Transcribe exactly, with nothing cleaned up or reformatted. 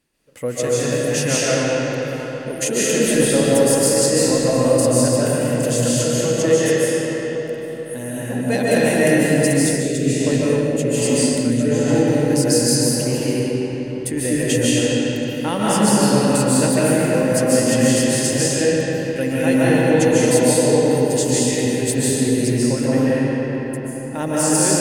project initial we should consider this is one of those infrastructure projects and we have connected this quite well, which is this is key to the initial. Amazon is significant observations bring high quality to small industry to boost the economy. Amazon